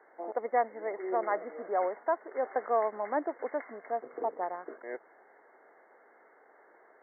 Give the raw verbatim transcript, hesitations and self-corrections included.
Dowiedziałam się, że jest strona Dziki Białystok i od tego momentu uczestniczę w spacerach.